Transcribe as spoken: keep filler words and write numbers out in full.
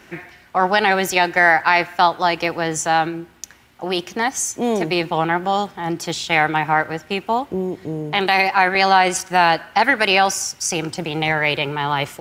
or when I was younger, I felt like it was um, a weakness mm. to be vulnerable and to share my heart with people. Mm-mm. And I, I realized that everybody else seemed to be narrating my life